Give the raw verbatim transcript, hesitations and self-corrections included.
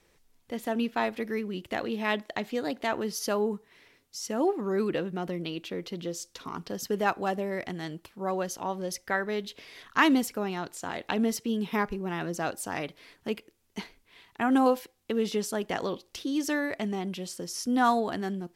the seventy-five degree week that we had, I feel like that was so, so rude of Mother Nature to just taunt us with that weather and then throw us all this garbage. I miss going outside. I miss being happy when I was outside. Like, I don't know if it was just like that little teaser and then just the snow and then the